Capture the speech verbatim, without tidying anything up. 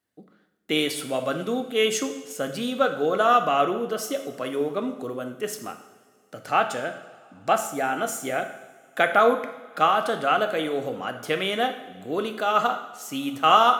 ते स्वबन्दूकेषु सजीवगोलाबारूदस्य उपयोगं कुर्वन्ति स्म, तथा च बस्यानस्य कटौट् काचजालकयोः माध्यमेन गोलिकाः सीधा